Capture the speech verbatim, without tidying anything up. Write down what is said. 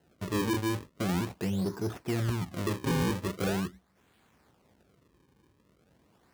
Jadi penting bekerja, penting bekerja.